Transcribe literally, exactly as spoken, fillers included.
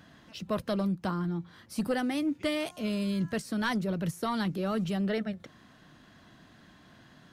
ci porta lontano. Sicuramente eh, il personaggio, la persona che oggi andremo a